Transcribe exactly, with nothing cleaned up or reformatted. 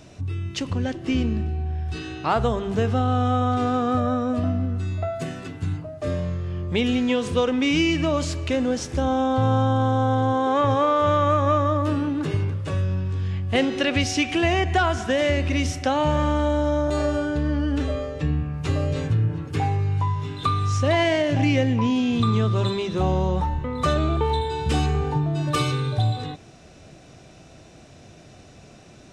Chocolatín, ¿a dónde van? Mil niños dormidos que no están entre bicicletas de cristal. Se ríe el niño dormido.